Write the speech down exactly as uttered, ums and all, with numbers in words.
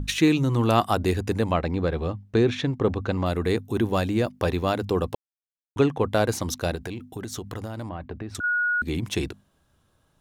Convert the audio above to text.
റഷ്യയിൽ നിന്നുള്ള അദ്ദേഹത്തിന്റെ മടങ്ങിവരവ് പേർഷ്യൻ പ്രഭുക്കന്മാരുടെ ഒരു വലിയ പരിവാരത്തോടൊപ്പം മുഗൾ കൊട്ടാര സംസ്കാരത്തിൽ ഒരു സുപ്രധാന മാറ്റത്തെ സൂചിപ്പിക്കുകയും ചെയ്തു.